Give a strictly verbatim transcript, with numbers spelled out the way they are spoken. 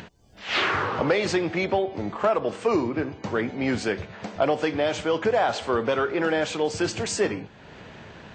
Amazing people, incredible food, and great music. I don't think Nashville could ask for a better international sister city.